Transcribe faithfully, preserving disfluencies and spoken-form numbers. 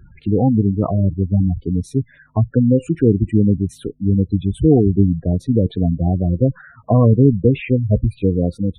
on birinci Ağır Ceza Mahkemesi hakkında suç örgütü yöneticisi olduğu iddiasıyla açılan davada Ağır'ı beş yıl hapis cezasına